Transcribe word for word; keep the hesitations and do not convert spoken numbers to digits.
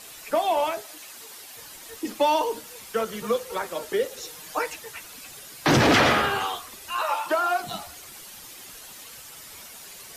Go on. He's bald. Does he look like a bitch? What? Does